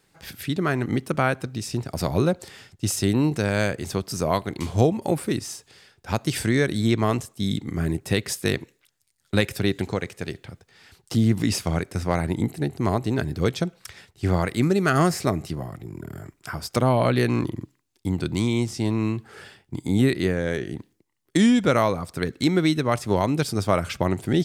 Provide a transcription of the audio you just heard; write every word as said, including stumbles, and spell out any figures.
Viele meiner Mitarbeiter, die sind, also alle, die sind äh, sozusagen im Homeoffice. Da hatte ich früher jemand, die meine Texte lektoriert und korrektoriert hat. Die, das, war, das war eine Internetnomadin, eine Deutsche, die war immer im Ausland. Die war in äh, Australien, in Indonesien, in, äh, in, überall auf der Welt. Immer wieder war sie woanders und das war auch spannend für mich.